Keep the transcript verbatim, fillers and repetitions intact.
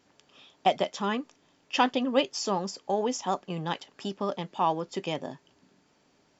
At that time, chanting red songs always helped unite people and power together.